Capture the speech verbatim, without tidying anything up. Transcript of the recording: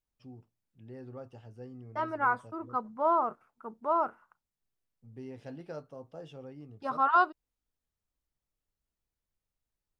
عاشور، اللي هي دلوقتي حزيني والناس تامر اللي هي بتاعت عاشور دلوقتي. جبار جبار. بيخليك تقطعي شرايينك، يا صح؟ خرابي.